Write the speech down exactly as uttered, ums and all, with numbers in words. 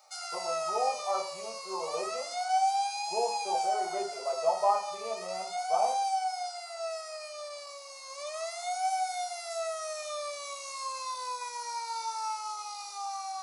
But when rules are viewed through religion, rules feel very rigid, like don't box me in, man, right?